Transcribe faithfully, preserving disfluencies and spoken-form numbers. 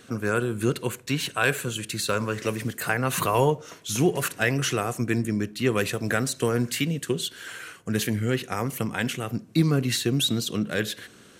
werde, wird auf dich eifersüchtig sein, weil ich, glaube ich, mit keiner Frau so oft eingeschlafen bin wie mit dir, weil ich habe einen ganz dollen Tinnitus und deswegen höre ich abends beim Einschlafen immer die Simpsons und als